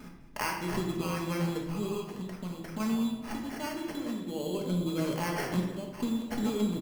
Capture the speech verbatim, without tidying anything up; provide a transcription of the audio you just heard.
After the began running the page in twenty twenty, he decided to enroll in the Yale Inspection to the